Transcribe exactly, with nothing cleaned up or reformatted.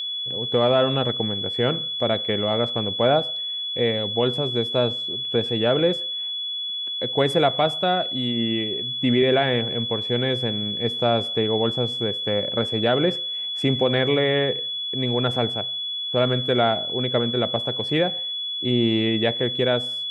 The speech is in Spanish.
Te voy a dar una recomendación para que lo hagas cuando puedas. Eh, bolsas de estas resellables, eh, cuece la pasta y divídela en, en porciones en estas, te digo, bolsas este, resellables sin ponerle ninguna salsa. Solamente la, únicamente la pasta cocida y ya que quieras